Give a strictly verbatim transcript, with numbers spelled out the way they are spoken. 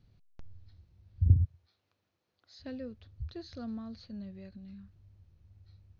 салют ты сломался наверное